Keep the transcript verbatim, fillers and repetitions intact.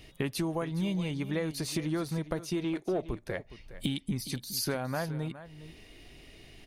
Эти увольнения являются серьезной потерей опыта и институциональной